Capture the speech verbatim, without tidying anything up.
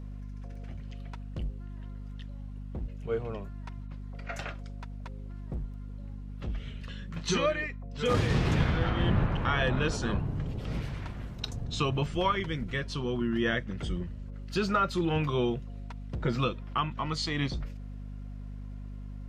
Wait, hold on. Jordy, Jordy. Alright, listen. So before I even get to what we're reacting to, just not too long ago, cause look, I'm I'm gonna say this.